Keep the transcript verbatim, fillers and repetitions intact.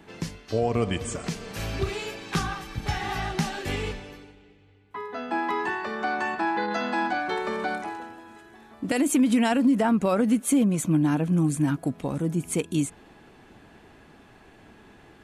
Porodica. Danas je Međunarodni dan porodice i mi smo naravno u znaku porodice iz